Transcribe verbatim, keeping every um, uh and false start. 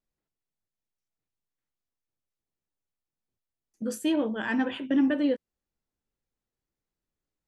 بصي، هو انا بحب انام بدري.